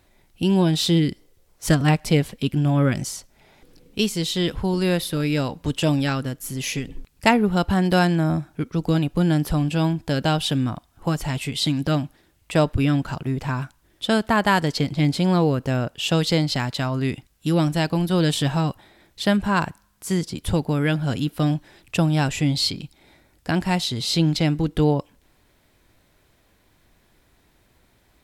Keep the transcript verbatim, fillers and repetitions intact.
英文是 selective ignorance， 意思是忽略所有不重要的资讯。该如何判断呢？如果你不能从中得到什么或采取行动，就不用考虑它。这大大的减减轻了我的受限狭焦虑。以往在工作的时候，生怕自己错过任何一封重要讯息。刚开始信件不多，